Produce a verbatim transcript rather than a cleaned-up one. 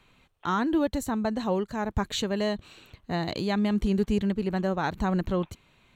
ආණ්ඩුවට සම්බන්ධ හවුල්කාර පක්ෂවල යම් යම් තීන්දුව තීරණ පිළිබඳව වාර්තා වන ප්‍රවෘත්ති